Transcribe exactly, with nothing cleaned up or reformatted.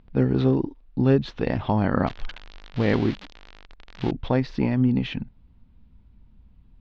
There is a ledge there higher up where we will place the ammunition.